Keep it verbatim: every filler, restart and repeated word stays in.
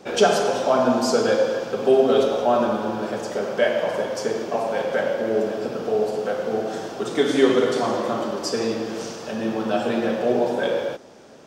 just behind them so that the ball goes behind them and then they have to go back off that, tee, off that back wall and hit the ball off the back wall, which gives you a bit of time to come to the tee, and then when they're hitting that ball off that